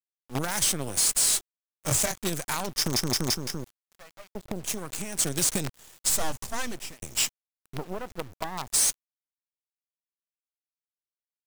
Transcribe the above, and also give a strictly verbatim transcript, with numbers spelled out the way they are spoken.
rationalists, effective altruists. This can cure cancer. This can solve climate change. But what if the bots